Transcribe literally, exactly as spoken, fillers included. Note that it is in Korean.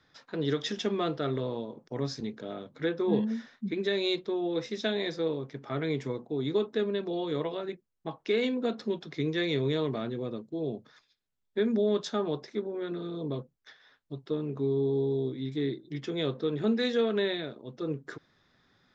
한 일억 칠천만 달러 벌었으니까. 그래도 음, 굉장히 또 시장에서 이렇게 반응이 좋았고, 이것 때문에 뭐 여러 가지 막 게임 같은 것도 굉장히 영향을 많이 받았고, 뭐 참 어떻게 보면은 막 어떤 그 이게 일종의 어떤 현대전의 어떤